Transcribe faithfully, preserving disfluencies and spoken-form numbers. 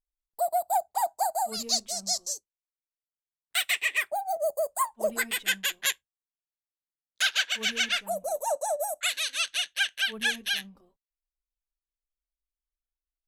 Audio Jungle. Audio Jungle. Audio Jungle. Audio Jungle.